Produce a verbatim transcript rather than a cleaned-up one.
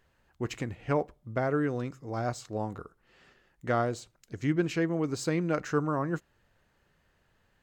which can help battery length last longer. Guys, if you've been shaving with the same nut trimmer on your